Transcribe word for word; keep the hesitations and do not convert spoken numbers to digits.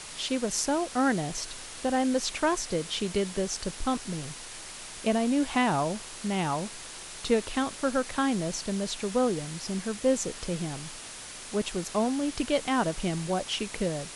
She was so earnest that I mistrusted she did this to pump me, and I knew how, now, to account for her kindness to Mister Williams in her visit to him, which was only to get out of him what she could.